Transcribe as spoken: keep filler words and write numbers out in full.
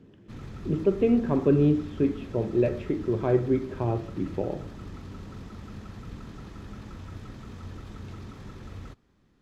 Mister Ting company switched from electric to hybrid cars before.